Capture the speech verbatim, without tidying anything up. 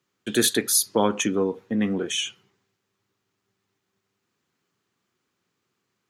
Statistics Portugal in English.